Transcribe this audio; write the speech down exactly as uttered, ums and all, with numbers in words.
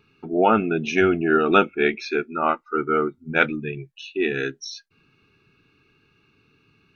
won the Junior Olympics if not for those meddling kids.